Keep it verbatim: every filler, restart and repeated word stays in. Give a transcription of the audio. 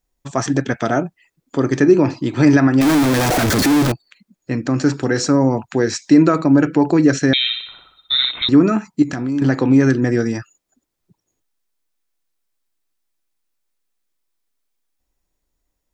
fácil de preparar, porque te digo, igual en la mañana no me da tanto tiempo. Entonces, por eso, pues tiendo a comer poco, ya sea desayuno y también la comida del mediodía.